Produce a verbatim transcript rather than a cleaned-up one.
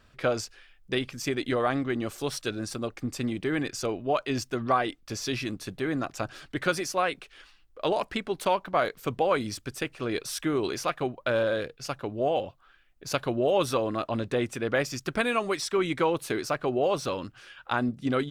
because they can see that you're angry and you're flustered, and so they'll continue doing it. So what is the right decision to do in that time? Because it's like a lot of people talk about, for boys particularly at school, it's like a uh, it's like a war. It's like a war zone on a day-to-day basis. Depending on which school you go to, it's like a war zone. And, you know,